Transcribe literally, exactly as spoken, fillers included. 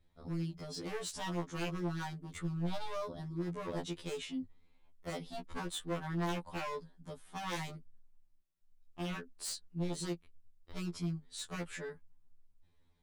Lee does Aristotle draw the line between manual and liberal education, that he puts what are now called the fine arts, music, painting, sculpture,